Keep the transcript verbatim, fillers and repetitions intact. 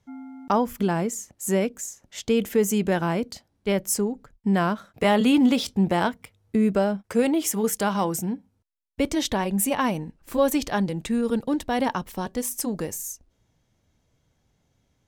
Auf Gleis sechs steht für Sie bereit der Zug nach Berlin-Lichtenberg über Königs Wusterhausen. Bitte steigen Sie ein. Vorsicht an den Türen und bei der Abfahrt des Zuges.